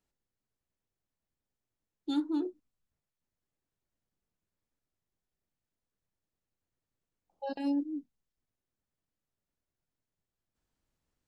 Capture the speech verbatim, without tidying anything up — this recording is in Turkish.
Hı hı. Ee,